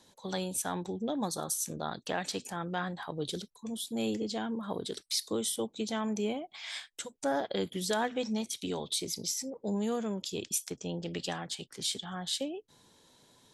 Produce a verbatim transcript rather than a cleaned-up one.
kolay insan bulunamaz aslında. Gerçekten ben havacılık konusuna eğileceğim, havacılık psikolojisi okuyacağım diye çok da e, güzel ve net bir yol çizmişsin. Umuyorum ki istediğin gibi gerçekleşir her şey.